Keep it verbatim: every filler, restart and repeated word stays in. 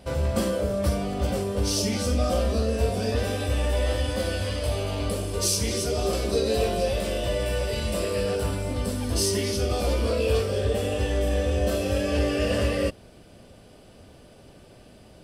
She's among the living. She's among the living. Yeah. She's among the living.